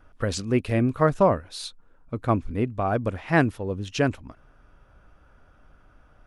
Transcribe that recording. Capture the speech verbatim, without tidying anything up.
Presently came Cartharis, accompanied by but a handful of his gentlemen.